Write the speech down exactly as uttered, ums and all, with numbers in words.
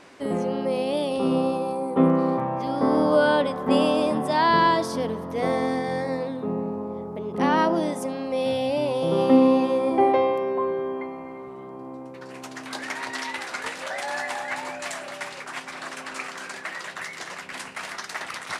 Man, do all the things I should have done when I was a man.